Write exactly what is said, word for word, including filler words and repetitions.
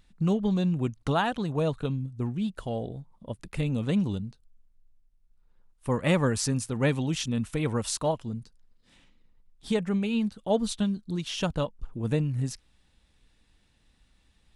noblemen would gladly welcome the recall of the King of England. For ever since the revolution in favour of Scotland, he had remained obstinately shut up within his